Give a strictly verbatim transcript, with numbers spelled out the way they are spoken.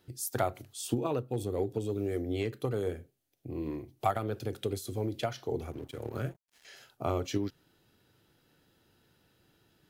stratu. Sú ale pozor, upozorňujem, niektoré hm, parametre, ktoré sú veľmi ťažko odhadnutelné. Či už